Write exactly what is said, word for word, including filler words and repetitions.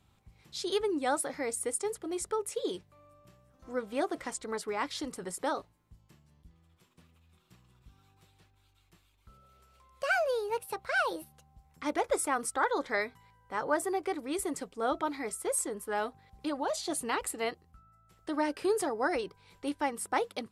She even yells at her assistants when they spill tea. Reveal the customer's reaction to the spill. Dolly looks surprised. I bet the sound startled her. That wasn't a good reason to blow up on her assistants, though. It was just an accident. The raccoons are worried. They find Spike and